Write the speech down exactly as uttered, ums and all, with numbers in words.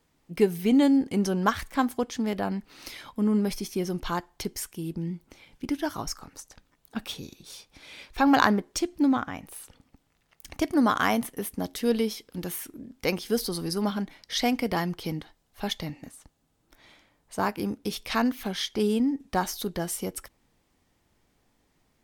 gewinnen, in so einen Machtkampf rutschen wir dann. Und nun möchte ich dir so ein paar Tipps geben, wie du da rauskommst. Okay, ich fange mal an mit Tipp Nummer eins. Tipp Nummer eins ist natürlich, und das denke ich, wirst du sowieso machen, schenke deinem Kind Verständnis. Sag ihm, ich kann verstehen, dass du das jetzt